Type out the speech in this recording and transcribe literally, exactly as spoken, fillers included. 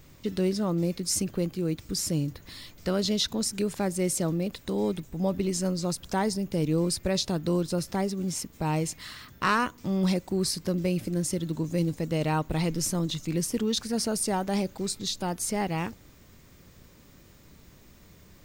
dois, um aumento de cinquenta e oito por cento. Então, a gente conseguiu fazer esse aumento todo mobilizando os hospitais do interior, os prestadores, os hospitais municipais. Há um recurso também financeiro do governo federal para redução de filas cirúrgicas associado a recurso do Estado de Ceará.